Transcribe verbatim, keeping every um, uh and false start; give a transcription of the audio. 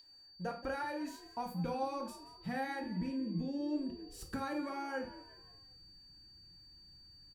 The price of dogs had been boomed skyward.